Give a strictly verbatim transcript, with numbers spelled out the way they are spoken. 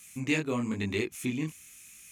India ഗവൺമെന്റിന്റെ film